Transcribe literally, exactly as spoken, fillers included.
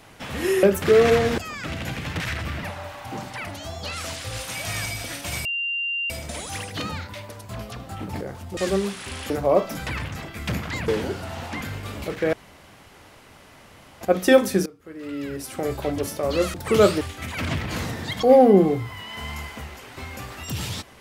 Let's go. Okay. Potom ten hot. Okay. That tilt is a pretty strong combo starter. It could have been. Oh.